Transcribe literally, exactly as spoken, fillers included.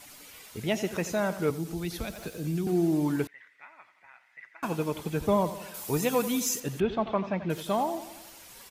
Eh bien, c'est très simple. Vous pouvez soit nous le faire part, faire part de votre demande au zéro dix deux cent trente-cinq neuf cents,